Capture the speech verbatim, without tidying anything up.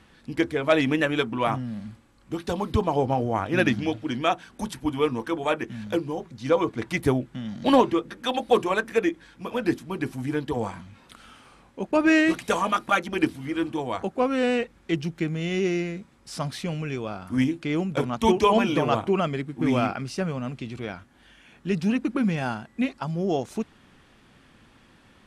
nke ke vale me nyami le gloire docteur mo do ma ro ma wa ina de mo ku de ma ku ti podu no ke bo ba de no jira wo ple kite wo uno do ke mo ko do le ke de mo de mo de fu virento wa okwabe docteur wa ma pa ji mo de fu virento wa okwabe ejukeme sanction mo le wa ke um donato um donato na Amérique pe wa amisia me onanu ke jiro ya le jure pe pe me ya ni amowo foot